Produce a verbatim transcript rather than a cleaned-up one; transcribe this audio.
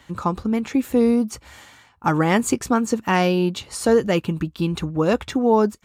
complementary foods around six months of age so that they can begin to work towards